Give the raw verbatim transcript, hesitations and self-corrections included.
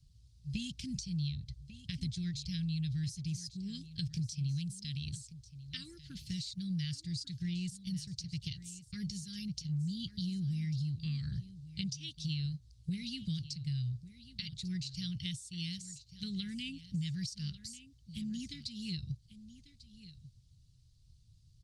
Be continued at the Georgetown University School of Continuing Studies. Our professional master's degrees and certificates are designed to meet you where you are and take you where you want to go. At Georgetown S C S, the learning never stops, and neither do you.